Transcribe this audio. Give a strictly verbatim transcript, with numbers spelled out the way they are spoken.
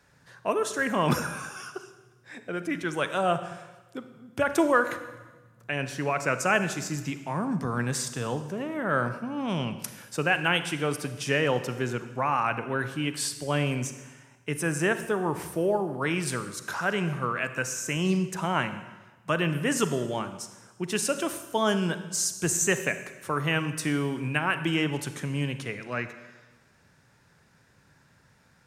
I'll go straight home. And the teacher's like, uh, back to work. And she walks outside and she sees the arm burn is still there. Hmm. So that night she goes to jail to visit Rod, where he explains it's as if there were four razors cutting her at the same time, but invisible ones, which is such a fun specific for him to not be able to communicate. Like,